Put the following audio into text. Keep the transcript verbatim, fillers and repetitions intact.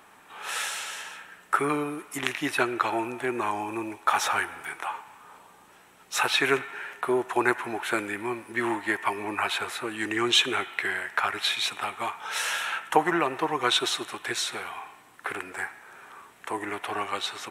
그 일기장 가운데 나오는 가사입니다. 사실은 그 보네프 목사님은 미국에 방문하셔서 유니온 신학교에 가르치시다가 독일로 안 돌아가셨어도 됐어요. 그런데 독일로 돌아가셔서